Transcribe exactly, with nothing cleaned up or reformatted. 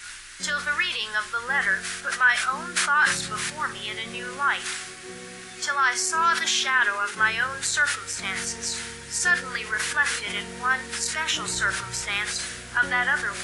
till the reading of the letter put my own thoughts before me in a new light, till I saw the shadow of my own circumstances suddenly reflected in one special circumstance of that other